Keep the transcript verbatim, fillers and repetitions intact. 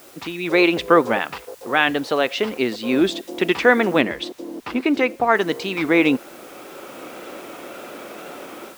T V ratings program. Random selection is used to determine winners. You can take part in the T V rating